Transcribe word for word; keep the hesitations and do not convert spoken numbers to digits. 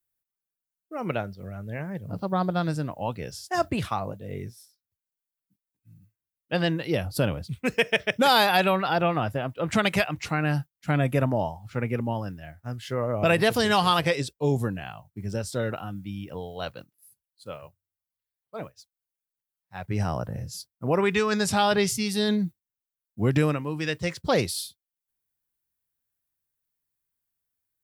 Ramadan's around there. I don't. I thought Ramadan is in August. Happy holidays. And then yeah. So, anyways, no, I, I don't. I don't know. I think I'm, I'm trying to. I'm trying to. Trying to get them all. I'm trying to get them all in there. I'm sure. But I definitely know Hanukkah is over now because that started on the eleventh. So, but anyways, happy holidays. And what are we doing this holiday season? We're doing a movie that takes place